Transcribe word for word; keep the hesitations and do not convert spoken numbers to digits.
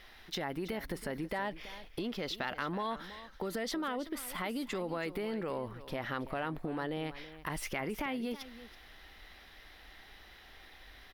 جدید اقتصادی در این کشور. اما گزارش مربوط به سگ جو بایدن رو که همکارم هومن عسکری تهیه